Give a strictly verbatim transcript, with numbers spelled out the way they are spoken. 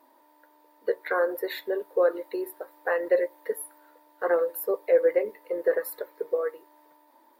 The transitional qualities of "Pandarictis" are also evident in the rest of the body.